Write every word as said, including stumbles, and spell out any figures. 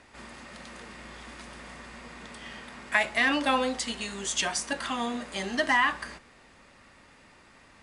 I am going to use just the comb in the back.